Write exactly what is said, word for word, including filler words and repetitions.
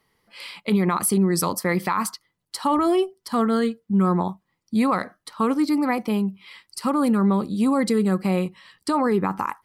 and you're not seeing results very fast, totally, totally normal. You are totally doing the right thing. Totally normal. You are doing okay. Don't worry about that.